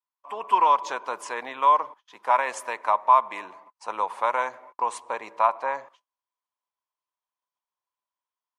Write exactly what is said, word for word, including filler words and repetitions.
tuturor cetățenilor și care este capabil să le ofere prosperitate